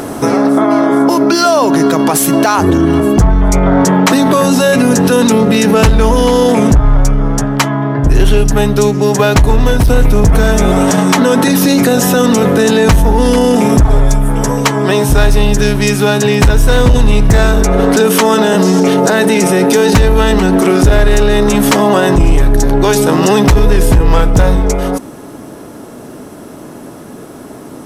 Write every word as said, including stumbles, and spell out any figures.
O blog é capacitado. Me pausando, tô no bibalão. De repente o buba começa a tocar. Notificação no telefone. Mensagens de visualização única. Telefona-me a dizer que hoje vai me cruzar. Ele é ninfomaníaca, gosta muito de se matar.